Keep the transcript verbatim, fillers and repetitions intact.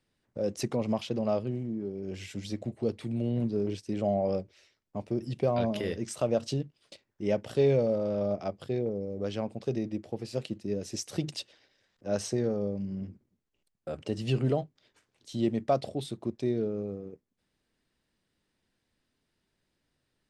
Euh, tu sais, quand je marchais dans la rue, euh, je faisais coucou à tout le monde. euh, J'étais genre euh, un peu hyper euh, Ok. extraverti. Et après, euh, après euh, bah, j'ai rencontré des, des professeurs qui étaient assez stricts, assez euh, euh, peut-être virulents, qui aimaient pas trop ce côté. euh,